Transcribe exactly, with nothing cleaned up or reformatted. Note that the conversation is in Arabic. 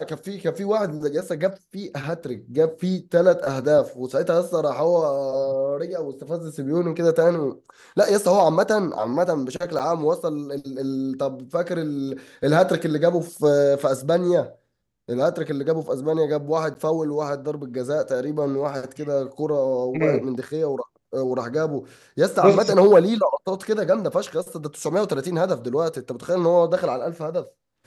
كان في كان في واحد من يسطا جاب فيه هاتريك، جاب فيه ثلاث اهداف، وساعتها يسطا راح هو رجع واستفز سيميوني وكده تاني. لا يسطا هو عامة عامة بشكل عام وصل ال... ال... طب فاكر ال... الهاتريك اللي جابه في في اسبانيا؟ الهاتريك اللي جابه في اسبانيا، جاب واحد فاول وواحد ضربة جزاء تقريبا، واحد كده كرة وقعت امم من دخية وراح وراح جابه. يسطا عامة بص، هو ليه لقطات كده جامدة فشخ يسطا، ده تسعمائة وثلاثين هدف دلوقتي، انت متخيل ان هو داخل على ألف هدف؟